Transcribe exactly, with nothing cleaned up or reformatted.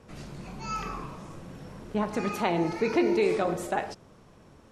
You have to pretend. We couldn't do the gold statue.